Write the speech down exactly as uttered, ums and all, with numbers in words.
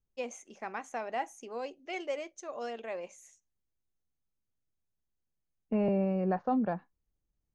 es y jamás sabrás si voy del derecho o del revés. Eh, la sombra.